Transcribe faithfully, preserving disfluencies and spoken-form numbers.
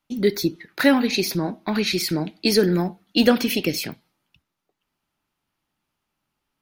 de type préenrichissement, enrichissement, isolement, identification.